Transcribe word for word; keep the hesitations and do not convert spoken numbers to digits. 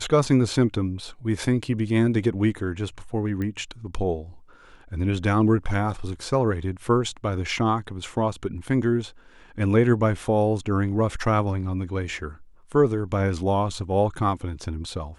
Discussing the symptoms, we think he began to get weaker just before we reached the pole, and then his downward path was accelerated first by the shock of his frostbitten fingers, and later by falls during rough traveling on the glacier, further by his loss of all confidence in himself.